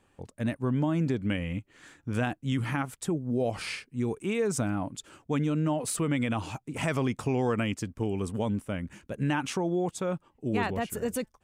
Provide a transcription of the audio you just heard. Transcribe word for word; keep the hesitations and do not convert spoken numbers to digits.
And it reminded me that you have to wash your ears out when you're not swimming in a heavily chlorinated pool is one thing, but natural water, always yeah, wash that's, that's a